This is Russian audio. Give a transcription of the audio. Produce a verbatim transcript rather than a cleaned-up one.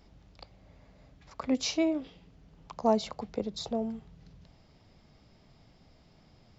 включи классику перед сном